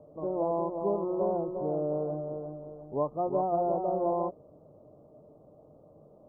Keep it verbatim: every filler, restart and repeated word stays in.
كل شيء وخضع له